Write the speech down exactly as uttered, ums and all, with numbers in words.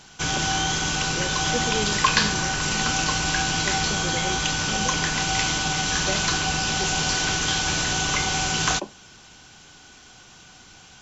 La surélevation de la à partir de la balustrade vers ce côté.